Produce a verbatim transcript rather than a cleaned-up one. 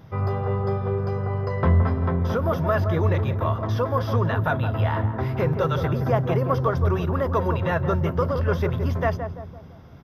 Somos más que un equipo, somos una familia. En todo Sevilla queremos construir una comunidad donde todos los sevillistas